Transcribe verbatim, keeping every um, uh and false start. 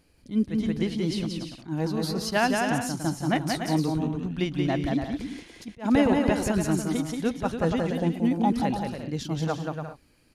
Une petite, Une petite définition. définition. Un réseau, réseau social, c'est un site internet, souvent doublé d'une appli, qui permet aux personnes inscrites de partager du contenu entre elles, d'échanger leur